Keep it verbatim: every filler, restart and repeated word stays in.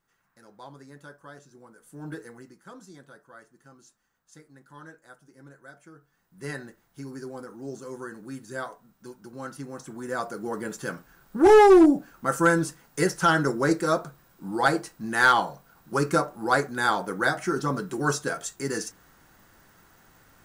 And Obama, the Antichrist, is the one that formed it. And when he becomes the Antichrist, becomes Satan incarnate after the imminent rapture, then he will be the one that rules over and weeds out the, the ones he wants to weed out that go against him. Woo! My friends, it's time to wake up right now. Wake up right now. The rapture is on the doorsteps. It is